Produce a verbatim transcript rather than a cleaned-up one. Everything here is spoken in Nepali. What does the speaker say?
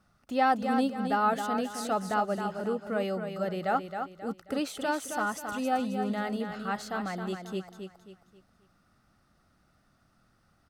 अत्याधुनिक दार्शनिक शब्दावलीहरू प्रयोग गरेर उत्कृष्ट शास्त्रीय युनानी भाषामा लेखिएको।